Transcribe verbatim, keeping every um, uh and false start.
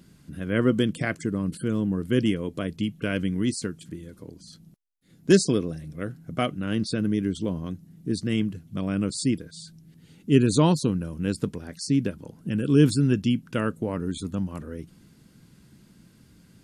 have ever been captured on film or video by deep-diving research vehicles. This little angler, about nine centimeters long, is named Melanocetus. It is also known as the black sea devil, and it lives in the deep, dark waters of the Monterey.